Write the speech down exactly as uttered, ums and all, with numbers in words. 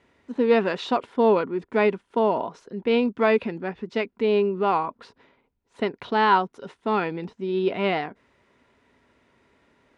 The river shot forward with greater force, and being broken by projecting rocks, sent clouds of foam into the air.